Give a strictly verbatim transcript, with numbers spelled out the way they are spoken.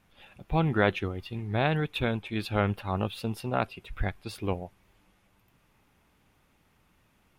Upon graduating, Mann returned to his hometown of Cincinnati to practice law.